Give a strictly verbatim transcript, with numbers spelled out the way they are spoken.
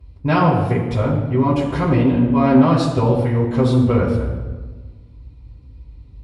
Now, Victor, you are to come in and buy a nice doll for your cousin Bertha.